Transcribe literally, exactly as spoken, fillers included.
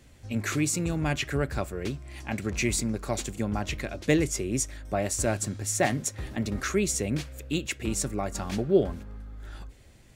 Increasing your Magicka recovery and reducing the cost of your Magicka abilities by a certain percent and increasing for each piece of light armour worn.